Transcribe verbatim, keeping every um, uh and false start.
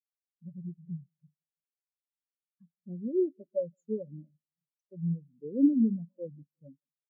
говорит Гака. А скажи ей, какая черная, что гнездо на ней находится